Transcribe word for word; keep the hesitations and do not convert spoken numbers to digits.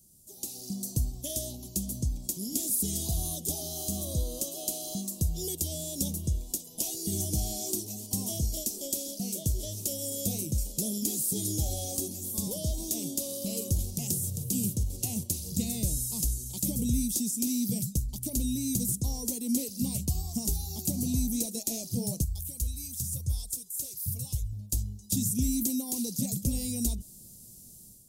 She's leaving. I can't believe it's already midnight. Huh? I can't believe we at the airport. I can't believe she's about to take flight. She's leaving on the jet plane and I